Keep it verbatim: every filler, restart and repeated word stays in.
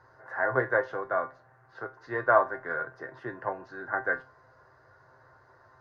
才会再收到接到这个简讯通知，他在